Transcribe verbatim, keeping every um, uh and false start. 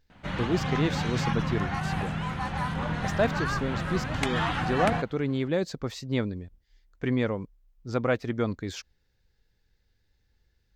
то вы, скорее всего, саботируете себя. Оставьте в своем списке дела, которые не являются повседневными. К примеру, забрать ребенка из школы.